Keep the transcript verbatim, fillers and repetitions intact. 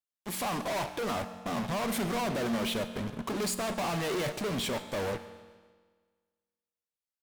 Fan, arterna. Fan, har du för bra där i Norrköping? Lyssna på Anja Eklund, tjugoåtta år.